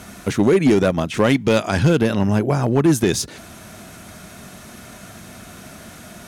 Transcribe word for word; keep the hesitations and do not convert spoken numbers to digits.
commercial radio that much, right? But I heard it and I'm like, wow, what is this?